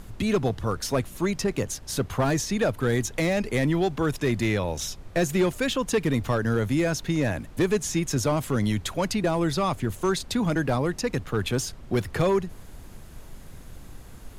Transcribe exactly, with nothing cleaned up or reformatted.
Beatable perks like free tickets, surprise seat upgrades, and annual birthday deals. As the official ticketing partner of E S P N, Vivid Seats is offering you twenty dollars off your first two hundred dollars ticket purchase with code